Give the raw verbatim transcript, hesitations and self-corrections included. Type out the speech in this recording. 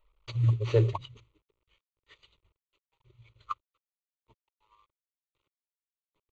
hundertprozentig.